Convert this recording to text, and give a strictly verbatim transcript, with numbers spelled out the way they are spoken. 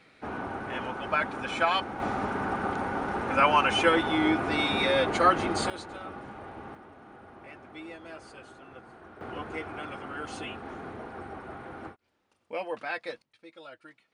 And we'll go back to the shop because I want to show you the uh, charging system and the B M S system that's located under the rear seat. Well, we're back at Topeka Electric.